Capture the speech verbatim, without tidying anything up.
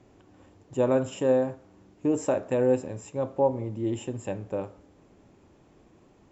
Jalan Shaer Hillside Terrace and Singapore Mediation Centre